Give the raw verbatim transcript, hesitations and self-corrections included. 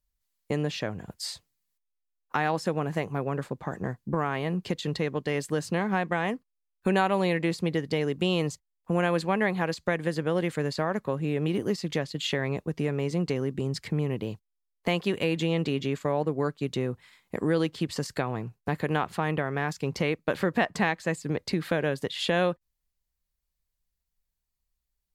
in the show notes. I also want to thank my wonderful partner, Brian, Kitchen Table Days listener. Hi, Brian, who not only introduced me to the Daily Beans, and when I was wondering how to spread visibility for this article, he immediately suggested sharing it with the amazing Daily Beans community. Thank you, A G and D G, for all the work you do. It really keeps us going. I could not find our masking tape, but for Pet Tax, I submit two photos that show